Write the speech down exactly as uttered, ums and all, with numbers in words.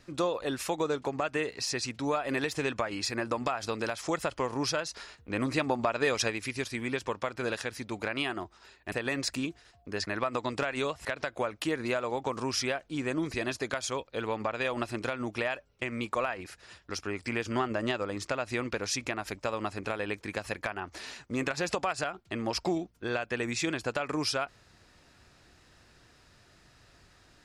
El foco del combate se sitúa en el este del país, en el Donbass, donde las fuerzas prorrusas denuncian bombardeos a edificios civiles por parte del ejército ucraniano. Zelensky, desde el bando contrario, descarta cualquier diálogo con Rusia y denuncia en este caso el bombardeo a una central nuclear en Mykolaiv. Los proyectiles no han dañado la instalación, pero sí que han afectado a una central eléctrica cercana. Mientras esto pasa, en Moscú, la televisión estatal rusa